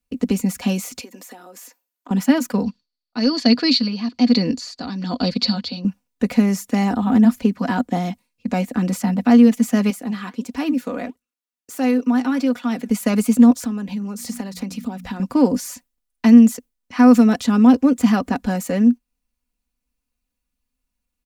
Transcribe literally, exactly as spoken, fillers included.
the business case to themselves on a sales call. I also, crucially, have evidence that I'm not overcharging, because there are enough people out there who both understand the value of the service and are happy to pay me for it. So my ideal client for this service is not someone who wants to sell a twenty-five pound course. And however much I might want to help that person,